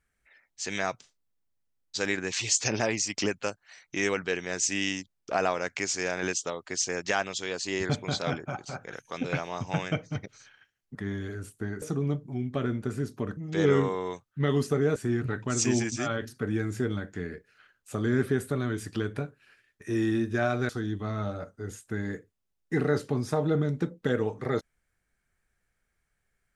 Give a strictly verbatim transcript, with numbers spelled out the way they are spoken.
Se me va a salir de fiesta en la bicicleta y devolverme así a la hora que sea, en el estado que sea. Ya no soy así de irresponsable, pues era cuando era más joven. Que este, hacer una- un paréntesis porque eh, Pero me gustaría, sí, recuerdo sí, sí, sí. una experiencia en la que salí de fiesta en la bicicleta y ya de eso iba este, irresponsablemente, pero